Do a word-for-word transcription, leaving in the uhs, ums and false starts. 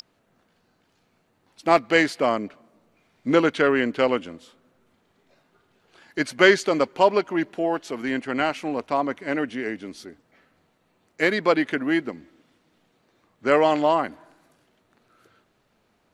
It's not based on military intelligence. It's based on the public reports of the International Atomic Energy Agency. Anybody could read them. They're online.